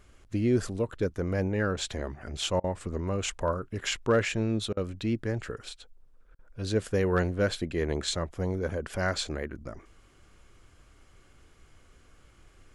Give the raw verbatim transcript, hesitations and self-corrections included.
The youth looked at the men nearest him and saw, for the most part, expressions of deep interest, as if they were investigating something that had fascinated them.